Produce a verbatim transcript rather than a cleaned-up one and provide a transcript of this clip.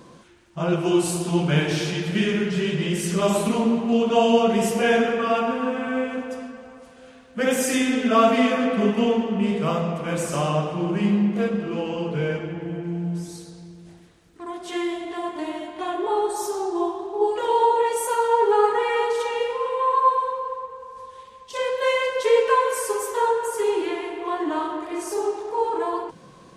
Albus tum escit virginis claustrum pudoris permanet, vexilla virtutum nicant versatur in templo Deus. Procedat et almo suo pudoris alla regio, ce vegit substantiae alla cresut curat.